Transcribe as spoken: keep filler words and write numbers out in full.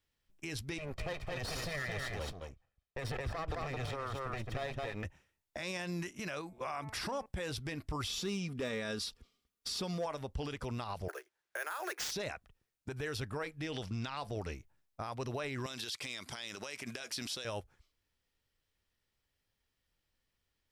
is being taken as seriously as it probably deserves to be taken. And, you know, um, Trump has been perceived as somewhat of a political novelty. And I'll accept that there's a great deal of novelty uh, with the way he runs his campaign, the way he conducts himself.